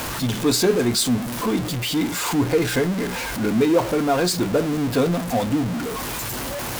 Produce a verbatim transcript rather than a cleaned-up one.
Il possède avec son coéquipier Fu Haifeng le meilleur palmarès de badminton en double.